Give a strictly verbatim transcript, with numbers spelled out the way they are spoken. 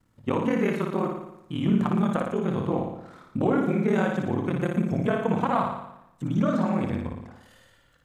여기에 대해서 또 이 윤 당선자 쪽에서도 뭘 공개해야 할지 모르겠는데 그럼 공개할 거면 하라. 지금 이런 상황이 된 겁니다.